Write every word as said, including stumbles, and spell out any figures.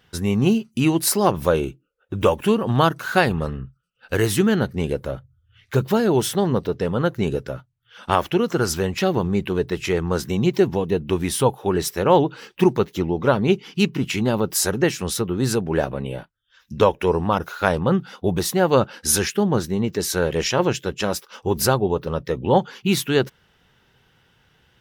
Знени и отслабвай. Доктор Марк Хайман. Резюме на книгата. Каква е основната тема на книгата? Авторът развенчава митовете, че мазнините водят до висок холестерол, трупат килограми и причиняват сърдечно-съдови заболявания. Доктор Марк Хайман обяснява защо мазнините са решаваща част от загубата на тегло и стоят